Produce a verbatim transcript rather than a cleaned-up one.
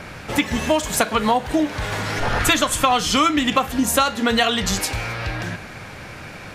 Techniquement, je trouve ça complètement con. Tu sais, genre tu fais un jeu, mais il est pas finissable d'une manière legit.